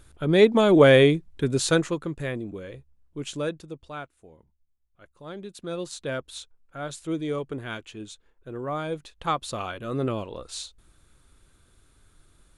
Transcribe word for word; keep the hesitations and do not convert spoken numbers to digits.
I made my way to the central companionway, which led to the platform. I climbed its metal steps, passed through the open hatches, and arrived topside on the Nautilus.